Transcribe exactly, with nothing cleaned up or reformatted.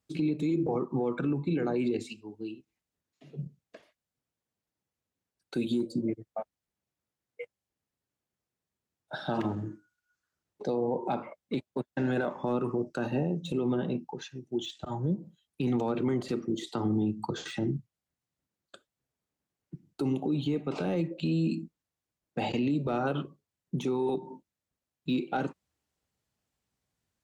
के लिए तो ये वाटरलू की लड़ाई जैसी हो गई। तो ये चीज़ें हाँ, तो अब एक क्वेश्चन मेरा और होता है, चलो मैं एक क्वेश्चन पूछता हूँ, एनवायरनमेंट से पूछता हूँ मैं एक क्वेश्चन। तुमको ये पता है कि पहली बार जो ये अर्थ